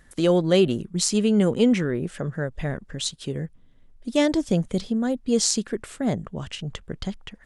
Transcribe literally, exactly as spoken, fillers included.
The old lady, receiving no injury from her apparent persecutor, began to think that he might be a secret friend watching to protect her.